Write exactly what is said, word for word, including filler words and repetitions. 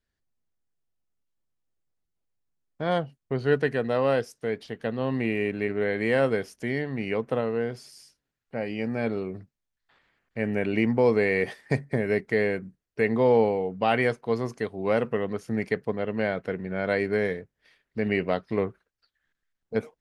Ah, pues fíjate que andaba este checando mi librería de Steam y otra vez caí en el en el limbo de, de que tengo varias cosas que jugar, pero no sé ni qué ponerme a terminar ahí de, de mi backlog.